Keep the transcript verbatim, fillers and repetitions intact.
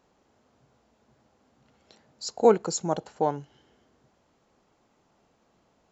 сколько смартфон